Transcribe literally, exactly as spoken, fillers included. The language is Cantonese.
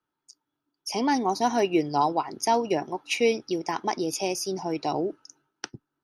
請問我想去元朗橫洲楊屋邨要搭乜嘢車先去到